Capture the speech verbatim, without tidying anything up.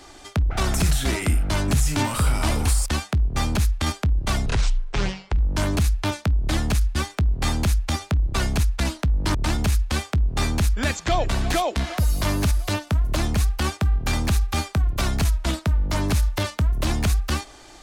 диджей Дима Хаус. Let's go, go!